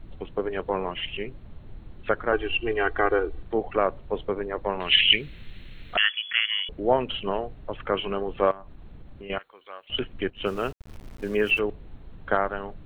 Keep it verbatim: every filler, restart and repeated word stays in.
pozbawienia wolności. Za kradzież mienia karę dwóch lat pozbawienia wolności. Łączną oskarżonemu za niejako za wszystkie czyny wymierzył karę